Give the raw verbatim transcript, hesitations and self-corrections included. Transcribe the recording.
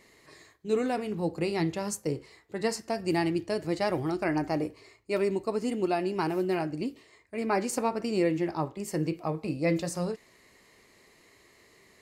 नुरुल अमीन भोकरे यांच्या हस्ते प्रजासत्ताक दिनानिमित्त ध्वजारोहण करण्यात आले। यावेळी मुकबधीर मुलांनी मानवंदना दिली आणि माजी सभापती निरंजन आवटी, संदीप आवटी यांच्यासह